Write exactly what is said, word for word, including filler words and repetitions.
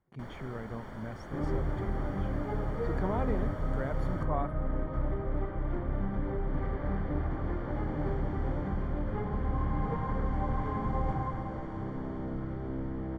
making sure I don't mess this up too much. So come on in, grab some coffee.